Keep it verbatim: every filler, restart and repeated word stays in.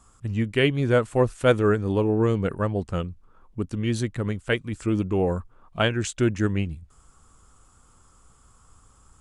And you gave me that fourth feather in the little room at Rembleton, with the music coming faintly through the door. I understood your meaning.